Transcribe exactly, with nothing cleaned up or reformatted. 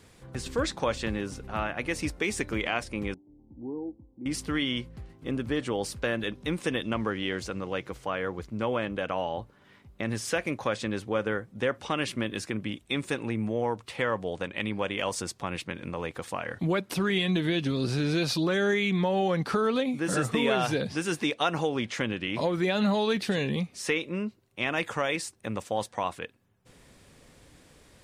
His first question is, uh, I guess he's basically asking is, will these three individuals spend an infinite number of years in the lake of fire with no end at all? And his second question is whether their punishment is going to be infinitely more terrible than anybody else's punishment in the lake of fire. What three individuals? Is this Larry, Moe, and Curly? This or is the who uh, is this? This is the unholy trinity. Oh, the unholy trinity. Satan, Antichrist, and the false prophet.